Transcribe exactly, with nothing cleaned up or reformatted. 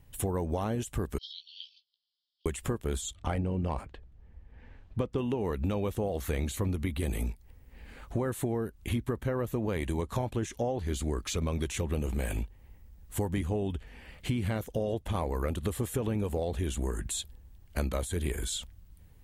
for a wise purpose, which purpose I know not. But the Lord knoweth all things from the beginning. Wherefore he prepareth a way to accomplish all his works among the children of men. For behold, he hath all power unto the fulfilling of all his words. And thus it is.